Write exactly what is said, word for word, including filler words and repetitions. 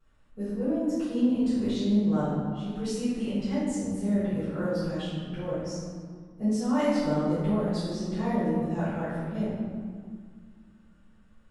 With women's keen intuition in love, she perceived the intense sincerity of Earl's passion for Doris, and saw as well that Doris was entirely without heart for him.